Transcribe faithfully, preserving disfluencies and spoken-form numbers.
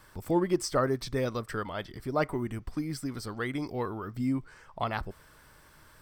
Before we get started today, I'd love to remind you, if you like what we do, please leave us a rating or a review on Apple.